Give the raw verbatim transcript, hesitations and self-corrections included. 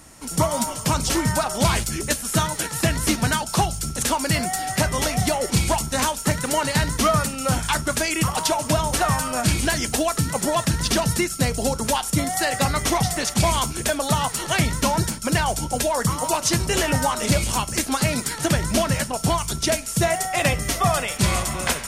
Rome, country, web life. It's the sound, sensei, man, out cold. It's coming in heavily, yo. Rock the house, take the money and run. Aggravated, a job well done. Now you're caught, abroad to justice. Neighborhood, the white skin said, gonna crush this crime. In my life, I ain't done. But now I'm worried. I'm watching the little one. Hip hop is my aim to make money. As my partner Jake said, it ain't funny.